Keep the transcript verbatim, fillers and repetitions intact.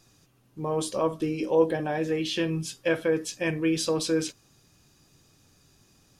Most of the organization's efforts and resources